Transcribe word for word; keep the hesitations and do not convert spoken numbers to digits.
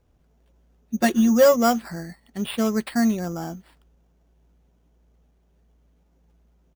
But you will love her, and she'll return your love.